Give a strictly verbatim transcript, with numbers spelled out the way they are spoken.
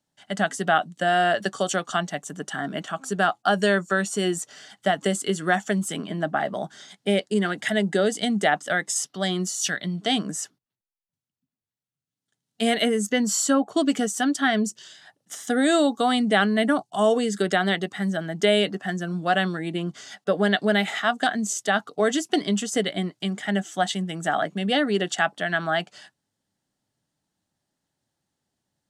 It talks about the, the cultural context of the time. It talks about other verses that this is referencing in the Bible. It, you know, it kind of goes in depth or explains certain things. And it has been so cool because sometimes through going down, and I don't always go down there, it depends on the day, it depends on what I'm reading, but when when I have gotten stuck or just been interested in in kind of fleshing things out, like maybe I read a chapter and I'm like,